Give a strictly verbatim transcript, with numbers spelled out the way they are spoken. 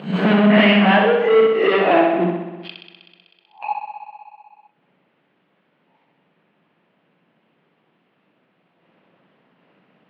Não tem nada de errado.